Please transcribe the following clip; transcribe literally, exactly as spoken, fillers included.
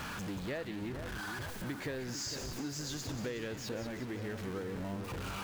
the Yeti, because this is just a beta, so I'm not gonna be here for very long.